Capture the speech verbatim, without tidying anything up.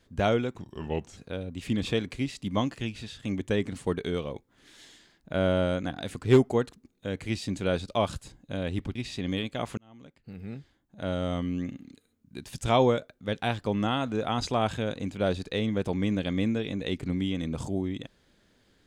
duidelijk wat uh, die financiële crisis, die bankencrisis, ging betekenen voor de euro. Uh, nou, even heel kort, uh, crisis in tweeduizend acht, uh, hypocrisis in Amerika voornamelijk. Mm-hmm. Um, het vertrouwen werd eigenlijk al na de aanslagen in tweeduizend één werd al minder en minder in de economie en in de groei.